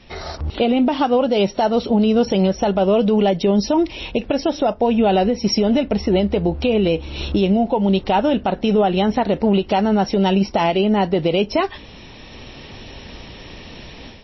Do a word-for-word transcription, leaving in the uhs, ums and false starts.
El embajador de Estados Unidos en El Salvador, Douglas Johnson, expresó su apoyo a la decisión del presidente Bukele y en un comunicado el partido Alianza Republicana Nacionalista Arena de Derecha